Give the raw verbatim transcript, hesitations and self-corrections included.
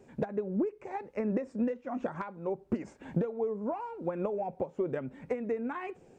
that the wicked in this nation shall have no peace. They will run when no one pursue them. In the night,